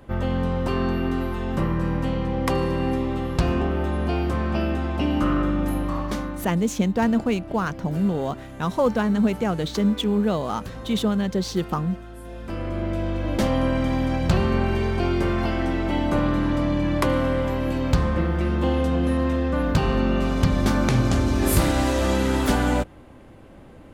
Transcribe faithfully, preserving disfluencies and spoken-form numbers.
伞的前端呢会挂铜锣，然后后端呢会吊的生猪肉啊，据说呢这是防